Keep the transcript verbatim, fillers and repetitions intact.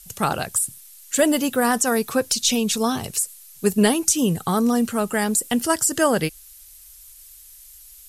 products. Trinity grads are equipped to change lives with nineteen online programs and flexibility.